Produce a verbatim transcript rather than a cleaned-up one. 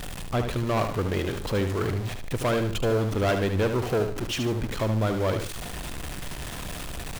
I cannot remain at Clavering if I am told that I may never hope that you will become my wife.